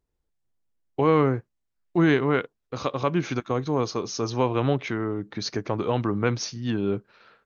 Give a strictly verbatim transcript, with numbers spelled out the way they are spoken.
Ouais, ouais, ouais. Oui, ouais. Ra- Rabib, je suis d'accord avec toi. Ça, ça se voit vraiment que, que c'est quelqu'un de humble, même si, euh,